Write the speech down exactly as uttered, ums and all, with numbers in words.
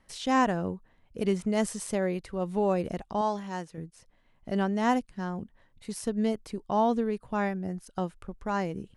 shadow, it is necessary to avoid at all hazards, and on that account to submit to all the requirements of propriety.